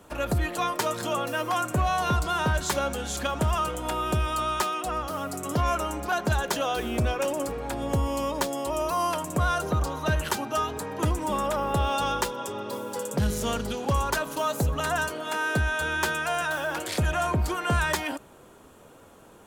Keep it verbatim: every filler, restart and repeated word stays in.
رفیقان با خانمان با همه اشتمش کمان هارم بده جایی نرم از رضای خدا بمان نزار دواره فاصله